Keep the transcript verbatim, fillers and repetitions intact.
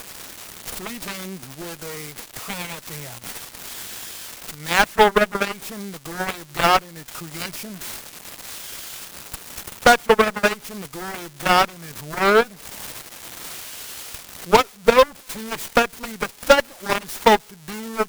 three things with a plan at the end. Natural revelation, the glory of God in his creation. Special revelation, the glory of God in his word. What those two, especially the second one, is supposed to do